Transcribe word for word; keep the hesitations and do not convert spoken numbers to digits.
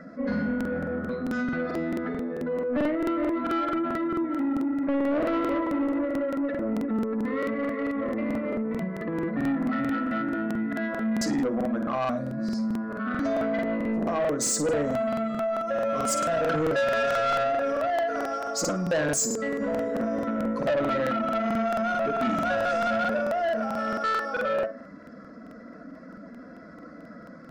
Sway, on scattered hood, some dancing, calling the beat.